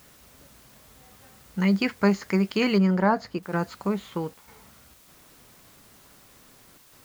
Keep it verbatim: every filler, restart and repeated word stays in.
найди в поисковике ленинградский городской суд